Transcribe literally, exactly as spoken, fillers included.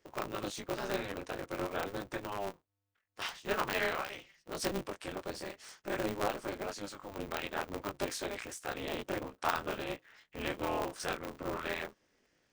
cuando los chicos hacen el inventario, pero realmente no, yo no me veo ahí. No sé ni por qué lo pensé, pero igual fue gracioso como imaginarme un contexto en el que estaría ahí preguntándole y luego observe un problema.